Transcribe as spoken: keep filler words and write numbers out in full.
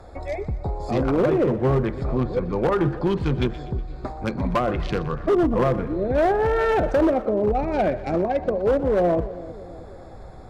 See, I like the word exclusive. The word exclusive is like my body shiver. I love it. Yeah, I'm not gonna lie. I like the overall.